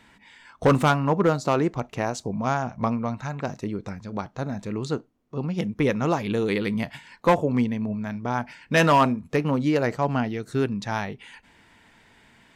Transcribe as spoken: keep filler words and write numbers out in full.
คนฟังนพดลสตอรี่พอดแคสต์ผมว่าบางบางท่านก็อาจจะอยู่ต่างจังหวัดท่านอาจจะรู้สึกเออไม่เห็นเปลี่ยนเท่าไหร่เลยอะไรเงี้ยก็คงมีในมุมนั้นบ้างแน่นอนเทคโนโลยีอะไรเข้ามาเยอะขึ้นใช่